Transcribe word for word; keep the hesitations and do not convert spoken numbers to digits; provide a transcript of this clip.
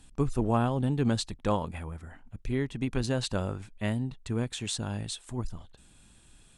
Both the wild and domestic dog, however, appear to be possessed of and to exercise forethought.